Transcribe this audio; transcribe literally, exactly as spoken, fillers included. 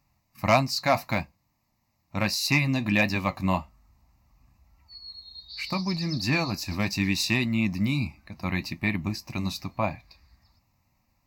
Франц Кафка, рассеянно глядя в окно. Что будем делать в эти весенние дни, которые теперь быстро наступают?